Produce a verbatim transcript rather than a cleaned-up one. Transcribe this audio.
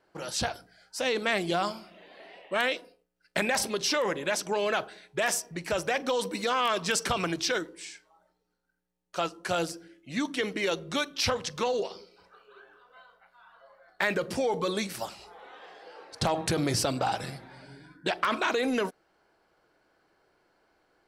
Say amen, y'all. Right? And that's maturity. That's growing up. That's because that goes beyond just coming to church. Because because you can be a good church goer and a poor believer. Talk to me, somebody. I'm not in the